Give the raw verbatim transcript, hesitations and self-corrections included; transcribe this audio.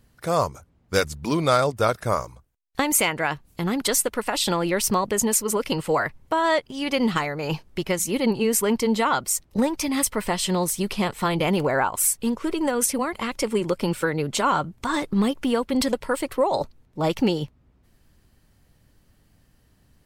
com. That's Blue Nile dot com. I'm Sandra, and I'm just the professional your small business was looking for. But you didn't hire me because you didn't use LinkedIn Jobs. LinkedIn has professionals you can't find anywhere else, including those who aren't actively looking for a new job, but might be open to the perfect role, like me.